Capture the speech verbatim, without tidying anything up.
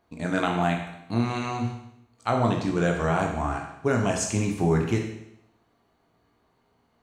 And then I'm like, mm, I want to do whatever I want. What am I skinny for? To get